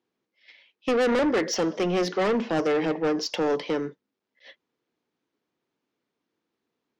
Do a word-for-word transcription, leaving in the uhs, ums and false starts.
He remembered something his grandfather had once told him.